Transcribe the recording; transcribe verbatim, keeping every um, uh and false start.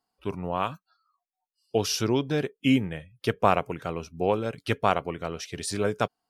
τουρνουά, ο Σρούντερ είναι και πάρα πολύ καλός bowler και πάρα πολύ καλός χειριστής. Δηλαδή τα